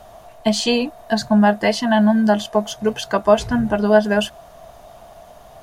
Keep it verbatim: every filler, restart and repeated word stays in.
Així, es converteixen en un dels pocs grups que aposten per dues veus feminines.